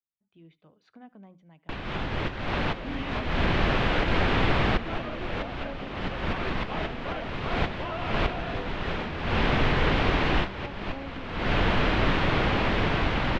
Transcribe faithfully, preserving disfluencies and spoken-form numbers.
っていう人少なくないんじゃないかな。